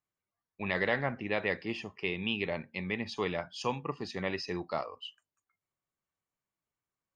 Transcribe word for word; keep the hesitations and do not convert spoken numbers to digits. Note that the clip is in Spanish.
Una gran cantidad de aquellos que emigran en Venezuela son profesionales educados.